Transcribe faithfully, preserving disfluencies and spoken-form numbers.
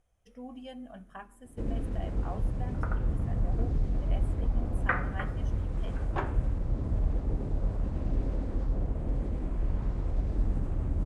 Studien- und Praxissemester im Ausland gibt es an der Hochschule Esslingen zahlreiche Stipendien.